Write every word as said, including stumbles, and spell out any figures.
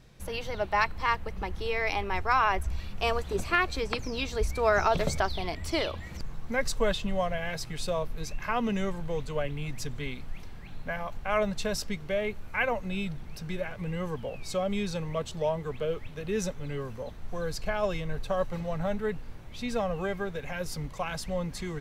So I usually have a backpack with my gear and my rods, and with these hatches you can usually store other stuff in it too. Next question you want to ask yourself is, how maneuverable do I need to be? Now, out on the Chesapeake Bay, I don't need to be that maneuverable, so I'm using a much longer boat that isn't maneuverable. Whereas Callie in her Tarpon one hundred, she's on a river that has some class one, two, or